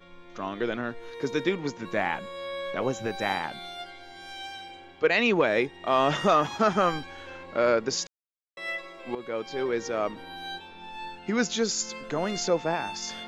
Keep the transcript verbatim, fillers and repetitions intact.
stronger than her. Because the dude was the dad. That was the dad. But anyway, uh, uh, the story we'll go to is, um, he was just going so fast.